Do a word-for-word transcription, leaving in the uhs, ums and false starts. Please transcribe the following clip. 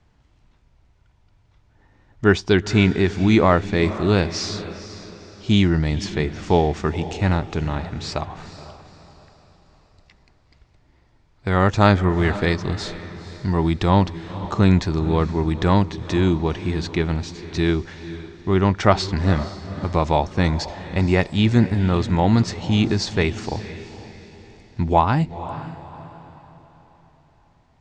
Verse thirteen, if we are faithless, he remains faithful, for he cannot deny himself. There are times where we are faithless, where we don't cling to the Lord, where we don't do what he has given us to do, where we don't trust in him above all things, and yet even in those moments he is faithful. Why?